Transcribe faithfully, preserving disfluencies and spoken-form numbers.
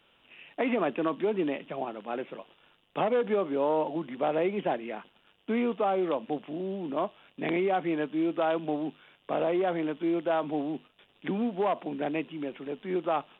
အဲ့ဒီမှာကျွန်တော်ပြောချင်တဲ့အကြောင်းကတော့ဘာလဲဆိုတော့ဘာပဲပြောပြောအခုဒီဘာသာရေးကိစ္စတွေကသွေးရိုးသားရိုးတော့မဟုတ်ဘူးเนาะနိုင်ငံရေးအဖြစ်နဲ့သွေးရိုးသားမဟုတ်ဘူးဘာသာရေးအဖြစ်နဲ့သွေးရိုးသားမဟုတ်ဘူးလူမှုဘဝပုံစံနဲ့ကြည့်မယ်ဆိုလဲသွေးရိုးသား